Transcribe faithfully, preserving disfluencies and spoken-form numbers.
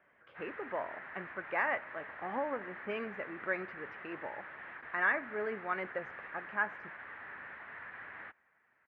capable and forget like all of the things that we bring to the table. And I really wanted this podcast to